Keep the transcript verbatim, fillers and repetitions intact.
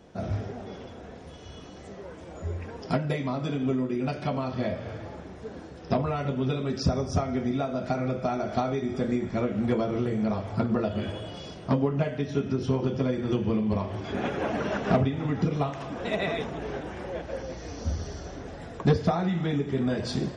அண்டை மாநிலங்களோடு இணக்கமாக தமிழ்நாடு முதலமைச்சர் அரசாங்கம் இல்லாத காரணத்தால காவிரி தண்ணீர் இங்க வரலைங்கிறான் அன்பழகன். அவன் பொண்டாட்டி சொத்து சோகத்துல இருந்தது புலம்புறான் அப்படின்னு விட்டுடலாம். இந்த ஸ்டாலின் மேலுக்கு என்னாச்சு?